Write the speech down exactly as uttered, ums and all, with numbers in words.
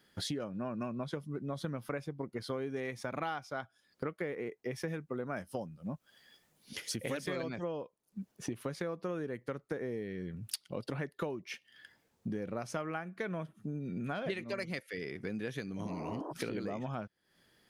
no, no, no, se, no se me ofrece porque soy de esa raza. Creo que ese es el problema de fondo, ¿no? Si fuese otro, si fuese otro director, eh, otro head coach de raza blanca, no, nada. Director no, en jefe vendría siendo más o menos. ¿No? Creo sí, que vamos a